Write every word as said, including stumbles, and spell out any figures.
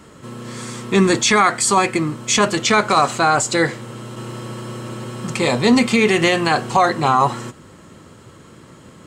in the chuck so I can shut the chuck off faster. Okay, I've indicated in that part now.